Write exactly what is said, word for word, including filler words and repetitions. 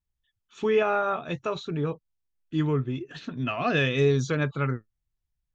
Fui a Estados Unidos y volví. No, eh, suena extraordinario.